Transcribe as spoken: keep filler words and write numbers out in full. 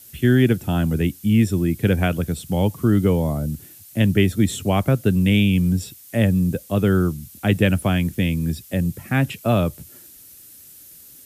period of time where they easily could have had like a small crew go on and basically swap out the names and other identifying things and patch up